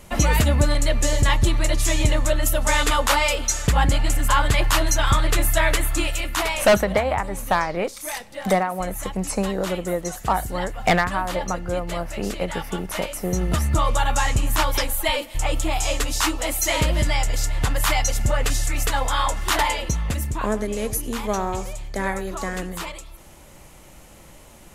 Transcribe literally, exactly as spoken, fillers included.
Here's the real in the building, I keep it a trillion, the realest around my way. While niggas is all in their feelings, are only concerned is getting paid. So today I decided that I wanted to continue a little bit of this artwork, and I hollered at my girl Muffy at Graffiti Tattoos. Cold by the body, these hoes they say, A K A Miss U S A, living lavish. I'm a savage, boy, these streets know I don't play. On the next Evolve, Diary of Diamond.